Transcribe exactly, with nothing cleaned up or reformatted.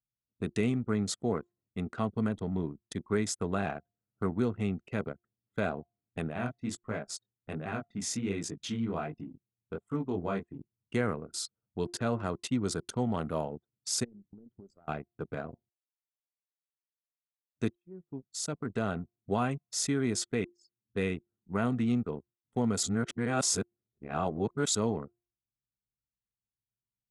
The dame brings forth, in complimental mood, to grace the lad, her Wilhelm Kebbuck, fell, and aft he's pressed, and aft he sees at Guid, the frugal wifey, garrulous, will tell how tea was a tomandald, sin lint was I, the bell. The cheerful supper done, why, serious face, they, round the ingle, form a snurchasset, now whoopers o'er.